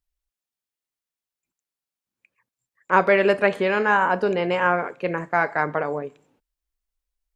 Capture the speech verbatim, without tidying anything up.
Ah, pero le trajeron a, a tu nene a que nazca acá en Paraguay.